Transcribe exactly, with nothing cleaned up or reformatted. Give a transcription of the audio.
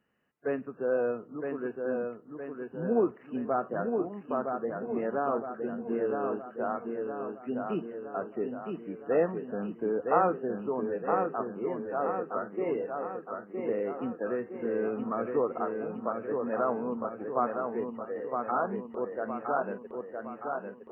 Pentru că lucrurile sunt mult schimbate acum față de cum erau când s-a gândit acest sistem. Sunt alte zone de audiență, alte partea de interes major acum, major erau în urmă cu patru ani, organizare, organizare.